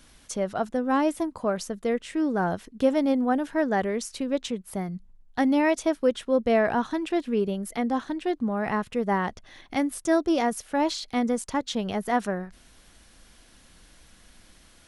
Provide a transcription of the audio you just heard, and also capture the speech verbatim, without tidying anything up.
of the rise and course of their true love, given in one of her letters to Richardson, a narrative which will bear a hundred readings and a hundred more after that, and still be as fresh and as touching as ever.